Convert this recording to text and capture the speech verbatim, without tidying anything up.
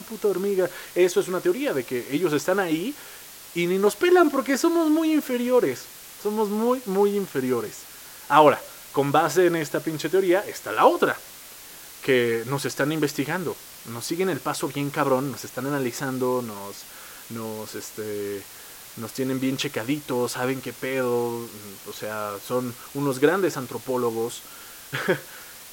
puta hormiga. Eso es una teoría de que ellos están ahí y ni nos pelan porque somos muy inferiores. Somos muy, muy inferiores. Ahora, con base en esta pinche teoría, está la otra. Que nos están investigando. Nos siguen el paso bien cabrón. Nos están analizando. Nos, nos, este, nos tienen bien checaditos. Saben qué pedo. O sea, son unos grandes antropólogos.